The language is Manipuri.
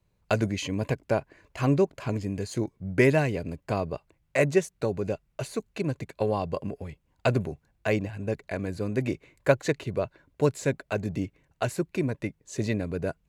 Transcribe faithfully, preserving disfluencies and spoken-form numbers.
ꯑꯗꯨꯒꯤꯁꯨ ꯃꯊꯛꯇ ꯊꯥꯡꯗꯣꯛ-ꯊꯥꯡꯖꯤꯟꯗꯁꯨ ꯕꯦꯔꯥ ꯌꯥꯝꯅ ꯀꯥꯕ, ꯑꯦꯗꯖꯁꯠ ꯇꯧꯕꯗ ꯑꯁꯨꯛꯀꯤ ꯃꯇꯤꯛ ꯑꯋꯥꯕ ꯑꯃ ꯑꯣꯏ꯫ ꯑꯗꯨꯕꯨ ꯑꯩꯅ ꯍꯟꯗꯛ ꯑꯦꯃꯥꯖꯣꯟꯗꯒꯤ ꯀꯛꯆꯈꯤꯕ ꯄꯣꯠꯁꯛ ꯑꯗꯨꯗꯤ ꯑꯁꯨꯛꯀꯤ ꯃꯇꯤꯛ ꯁꯤꯖꯤꯟꯅꯕꯗ